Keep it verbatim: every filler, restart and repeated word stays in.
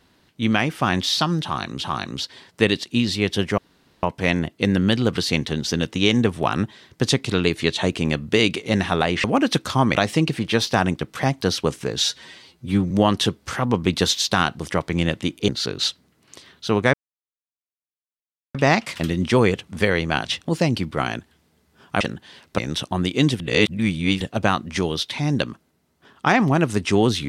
You may find sometimes times that it's easier to drop in in the middle of a sentence than at the end of one, particularly if you're taking a big inhalation. I wanted to comment. I think if you're just starting to practice with this, you want to probably just start with dropping in at the ends. So we'll go back and enjoy it very much. Well, thank you, Brian. But on the interview about JAWS Tandem. I am one of the JAWS